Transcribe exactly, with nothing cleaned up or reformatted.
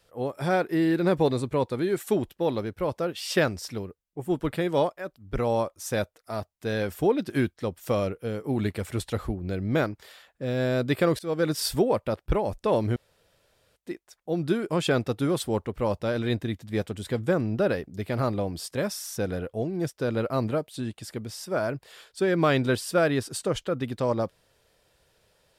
Och här i den här podden så pratar vi ju fotboll och vi pratar känslor. Och fotboll kan ju vara ett bra sätt att eh, få lite utlopp för eh, olika frustrationer. Men eh, det kan också vara väldigt svårt att prata om hur... Om du har känt att du har svårt att prata eller inte riktigt vet vart du ska vända dig, det kan handla om stress eller ångest eller andra psykiska besvär, så är Mindler Sveriges största digitala